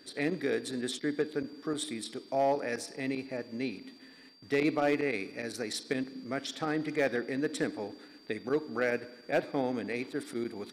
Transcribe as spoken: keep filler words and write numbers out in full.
and goods, and distribute the proceeds to all as any had need. Day by day, as they spent much time together in the temple, they broke bread at home and ate their food with